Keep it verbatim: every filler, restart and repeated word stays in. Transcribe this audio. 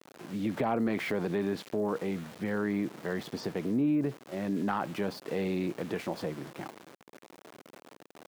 you've got to make sure that it is for a very, very specific need and not just a additional savings account.